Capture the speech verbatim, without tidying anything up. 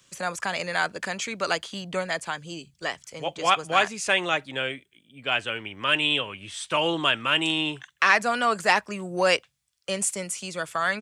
and I was kind of in and out of the country, but like he during that time he left and what, just why, was why not. Is he saying like, you know, you guys owe me money or you stole my money? I don't know exactly what instance he's referring